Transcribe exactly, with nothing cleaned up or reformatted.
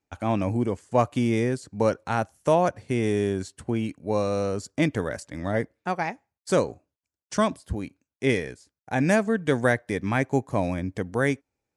I don't know who the fuck he is, but I thought his tweet was interesting, right? Okay. So, Trump's tweet is, I never directed Michael Cohen to break